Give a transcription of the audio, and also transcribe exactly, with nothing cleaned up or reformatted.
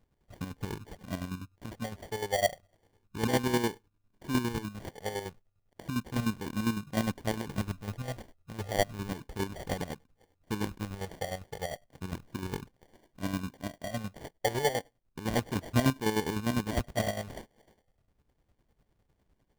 teachers, and just make sure that whatever tools or teachings that you've been a part of as a business, you have the right tools set up to work with yourself for that, for that period. And, and a real life example is one of our clients